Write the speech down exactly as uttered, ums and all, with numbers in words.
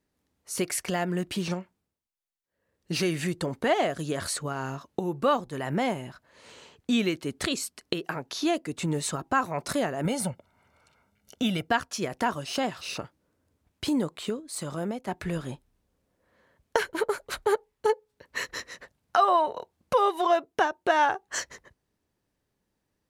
s'exclame le pigeon. « J'ai vu ton père hier soir, au bord de la mer. Il était triste et inquiet que tu ne sois pas rentré à la maison. Il est parti à ta recherche. » Pinocchio se remet à pleurer. « Oh, pauvre papa !